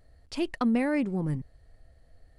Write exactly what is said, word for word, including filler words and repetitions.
Take a married woman.